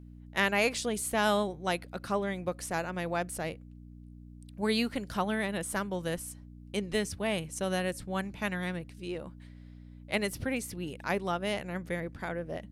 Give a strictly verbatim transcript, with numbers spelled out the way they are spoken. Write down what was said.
And I actually sell like a coloring book set on my website where you can color and assemble this in this way so that it's one panoramic view. And it's pretty sweet. I love it and I'm very proud of it.